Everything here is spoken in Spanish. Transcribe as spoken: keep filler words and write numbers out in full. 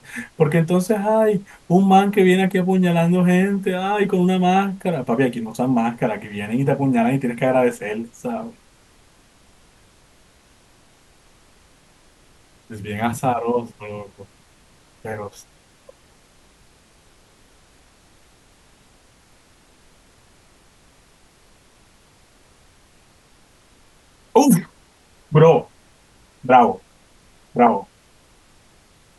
Porque entonces hay un man que viene aquí apuñalando gente, ay, con una máscara. Papi, aquí no usan máscara, que vienen y te apuñalan y tienes que agradecer, ¿sabes? Es bien azaroso, loco. Pero uf, bro, bravo, bravo.